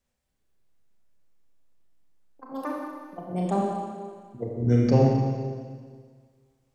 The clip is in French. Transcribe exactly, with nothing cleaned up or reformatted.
Combien de temps? Dans combien de temps?